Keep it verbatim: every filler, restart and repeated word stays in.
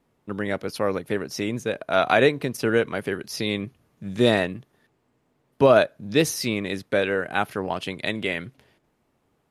to bring up as far as like favorite scenes. That uh, I didn't consider it my favorite scene then, but this scene is better after watching Endgame.